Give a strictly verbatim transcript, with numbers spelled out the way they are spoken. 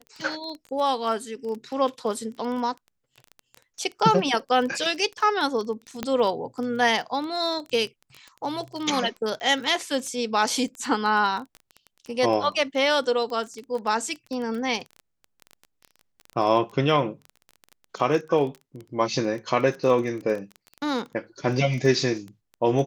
쑥 구워가지고 불어 터진 떡맛. 식감이 약간 쫄깃하면서도 부드러워. 근데 어묵에 어묵 국물에 그 엠에스지 맛이 있잖아. 그게 어. 떡에 배어 들어가지고 맛있기는 해. 아, 그냥 가래떡 맛이네. 가래떡인데 응, 약간 간장 대신 어묵